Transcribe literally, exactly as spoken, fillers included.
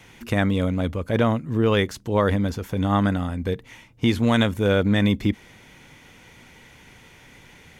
cameo in my book. I don't really explore him as a phenomenon, but he's one of the many people